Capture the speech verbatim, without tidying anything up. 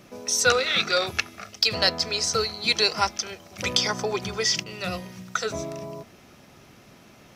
So here you go. Giving that to me so you don't have to be careful what you wish. No, because